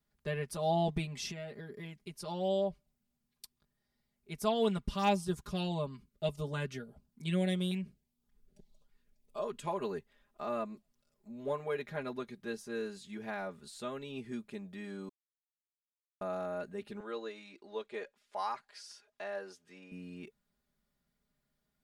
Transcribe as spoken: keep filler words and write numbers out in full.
that it's all being shed, or it, it's all, it's all in the positive column of the ledger. You know what I mean? Oh, totally. Um, one way to kind of look at this is you have Sony who can do, uh, they can really look at Fox as the